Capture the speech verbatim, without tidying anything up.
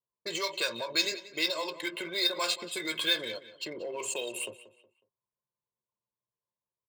Yok yani. Ma beni beni alıp götürdüğü yere başka kimse götüremiyor, kim olursa olsun.